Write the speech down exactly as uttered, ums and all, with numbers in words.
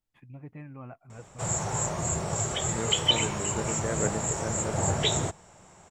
في دماغي تاني اللي هو لا انا لازم ألعب. يوصل بالنسبة لي اللعبة اللي انت فاهم لازم